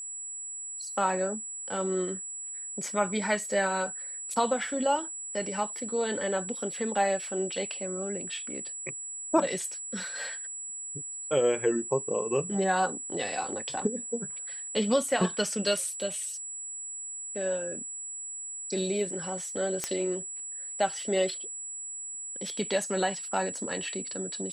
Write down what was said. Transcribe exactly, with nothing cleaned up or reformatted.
Frage. Ähm, und zwar, wie heißt der Zauberschüler, der die Hauptfigur in einer Buch- und Filmreihe von J K. Rowling spielt? Oder ist? Äh, Harry Potter, oder? Ja, ja, ja, na klar. Ich wusste ja auch, dass du das, das äh, gelesen hast, ne? Deswegen dachte ich mir, ich, ich gebe dir erstmal eine leichte Frage zum Einstieg, damit du nicht